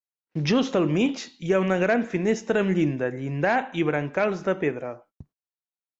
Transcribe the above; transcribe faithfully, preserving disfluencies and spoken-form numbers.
Just al mig hi ha una gran finestra amb llinda, llindar i brancals de pedra.